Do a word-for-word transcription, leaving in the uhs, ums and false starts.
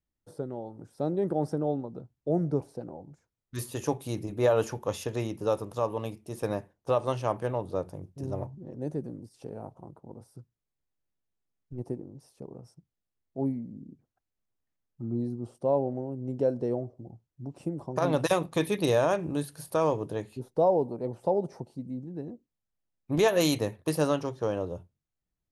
sene olmuş. Sen diyorsun ki on sene olmadı. on dört sene olmuş. Liste çok iyiydi. Bir ara çok aşırı iyiydi. Zaten Trabzon'a gittiği sene. Trabzon şampiyon oldu zaten gittiği zaman. E, ne dedim Visca ya kanka burası. Ne dedim Visca burası. Oy. Luis Gustavo mu? Nigel de Jong mu? Bu kim kanka? Kanka De Jong kötüydü ya. Luis Gustavo bu direkt. Gustavo'dur. Ya Gustavo da çok iyi değildi de. Bir ara iyiydi. Bir sezon çok iyi oynadı.